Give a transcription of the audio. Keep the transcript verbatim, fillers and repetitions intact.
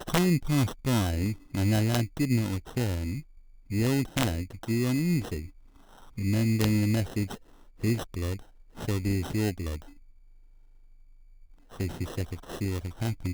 Time passed by, and the lad did not return. The old hag grew uneasy, remembering the message, his blood, so is your blood. So she set a cheer of happy